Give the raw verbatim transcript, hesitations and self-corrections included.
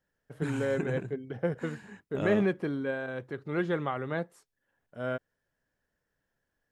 في ال في ال في اه. مهنة ال- تكنولوجيا المعلومات.